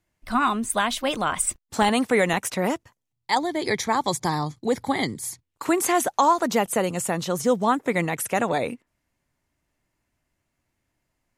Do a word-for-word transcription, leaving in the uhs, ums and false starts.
com slash weight loss. Planning for your next trip? Elevate your travel style with Quince. Quince has all the jet-setting essentials you'll want for your next getaway,